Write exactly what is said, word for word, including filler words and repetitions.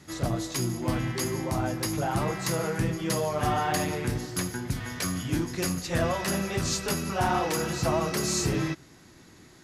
Starts to wonder why the clouds are in your eyes. You can tell them it's the flowers on the city.